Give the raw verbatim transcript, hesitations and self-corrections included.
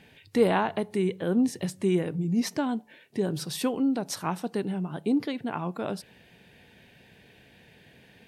det er, at det er, administ- altså det er ministeren, det er administrationen, der træffer den her meget indgribende afgørelse.